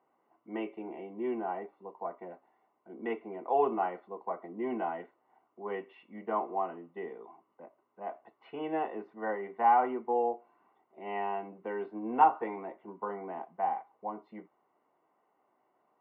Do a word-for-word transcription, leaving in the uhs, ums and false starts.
making a new knife look like a, making an old knife look like a new knife, which you don't want to do. That, that patina is very valuable, and there's nothing that can bring that back. Once you